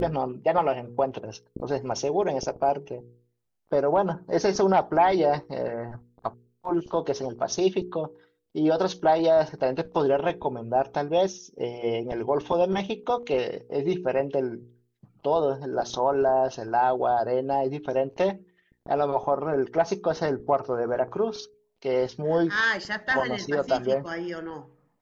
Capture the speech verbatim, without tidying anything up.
ya no, ya no los encuentras. Entonces, más seguro en esa parte. Pero bueno, esa es una playa, eh, Acapulco, que es en el Pacífico, y otras playas que también te podría recomendar, tal vez, eh, en el Golfo de México, que es diferente el, todo, las olas, el agua, arena, es diferente. A lo mejor el clásico es el puerto de Veracruz, que es muy Ah, ya estás en el conocido también. Pacífico ahí o no.